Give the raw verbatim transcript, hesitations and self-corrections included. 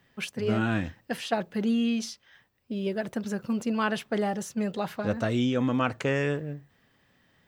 Áustria, Bem. a fechar Paris, e agora estamos a continuar a espalhar a semente lá fora. Já está aí, é uma marca